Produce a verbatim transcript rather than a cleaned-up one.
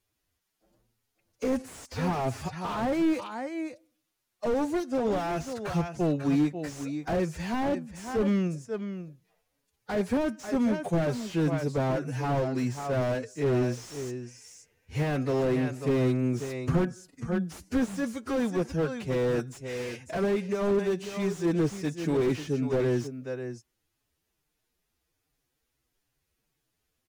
It's tough. It's tough. I I over the over last the couple, last weeks, couple weeks, I've had I've some had some I've had some I've had questions, questions about how Lisa, how Lisa is, is handling, handling things, things per, per, specifically, specifically with her kids. With her kids. And I know and that I know she's that in a she's situation, in a situation that is that is